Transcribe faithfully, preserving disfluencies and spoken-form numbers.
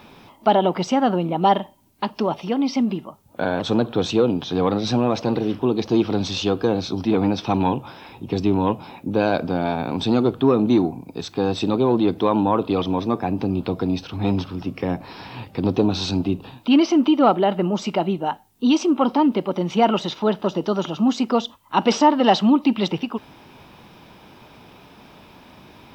para lo que se ha dado en llamar actuaciones en vivo. Uh, són actuacions, llavors ens sembla bastant ridícul aquesta diferenciació que es, últimament es fa molt i que es diu molt d'un senyor que actua en viu. És que si no, què vol dir actuar en mort? I els morts no canten ni toquen instruments, vull dir que, que no té massa sentit. Tiene sentido hablar de música viva y es importante potenciar los esfuerzos de todos los músicos a pesar de las múltiples dificultades.